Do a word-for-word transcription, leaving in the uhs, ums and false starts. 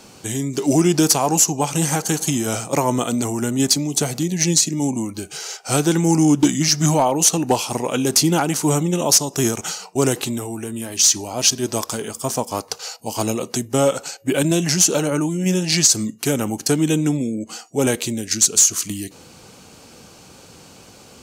هند ولدت عروس بحر حقيقية رغم أنه لم يتم تحديد جنس المولود. هذا المولود يشبه عروس البحر التي نعرفها من الأساطير، ولكنه لم يعش سوى عشر دقائق فقط. وقال الأطباء بأن الجزء العلوي من الجسم كان مكتمل النمو، ولكن الجزء السفلي